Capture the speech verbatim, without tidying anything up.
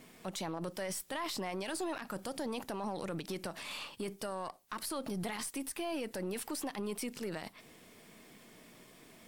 očiam, lebo to je strašné. Ja nerozumiem, ako toto niekto mohol urobiť. Je to, je to absolútne drastické, je to nevkusné a necitlivé.